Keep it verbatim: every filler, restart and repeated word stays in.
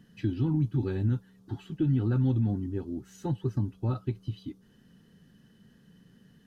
Monsieur Jean-Louis Touraine, pour soutenir l'amendement numéro cent soixante-trois rectifié.